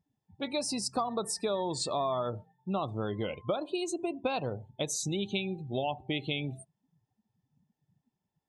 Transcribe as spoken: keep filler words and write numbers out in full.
because his combat skills are not very good. But he's a bit better at sneaking, lockpicking,